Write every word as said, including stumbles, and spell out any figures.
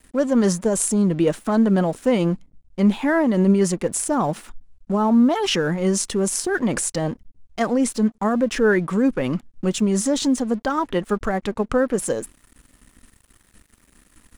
Rhythm is thus seen to be a fundamental thing inherent in the music itself, while measure is, to a certain extent, at least an arbitrary grouping which musicians have adopted for practical purposes.